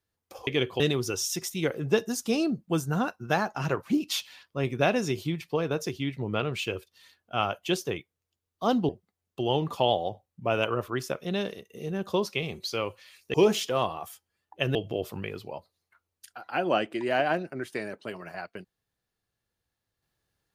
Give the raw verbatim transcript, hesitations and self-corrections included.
They get a cold, and it was a sixty yard. Th- this game was not that out of reach. Like, that is a huge play. That's a huge momentum shift. Uh, just a unbelievable blown call by that referee staff in a in a close game. So they pushed off, and the bowl for me as well. I like it. Yeah, I understand that play when it happened.